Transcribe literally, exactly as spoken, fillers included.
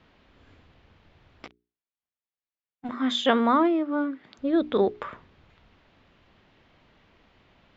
Маша Маева, ютуб.